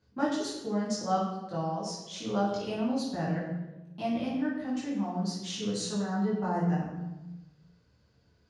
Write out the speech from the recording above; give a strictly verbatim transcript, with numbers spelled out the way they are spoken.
Much as Florence loved dolls, she loved animals better, and in her country homes she was surrounded by them.